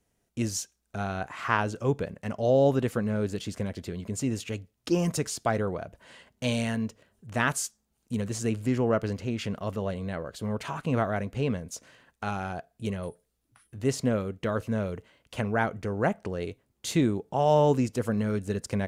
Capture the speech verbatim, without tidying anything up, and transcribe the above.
is uh, has open and all the different nodes that she's connected to. And you can see this gigantic spider web. And that's, you know, this is a visual representation of the Lightning Network. So when we're talking about routing payments, uh, you know, this node, Darth node, can route directly to all these different nodes that it's connected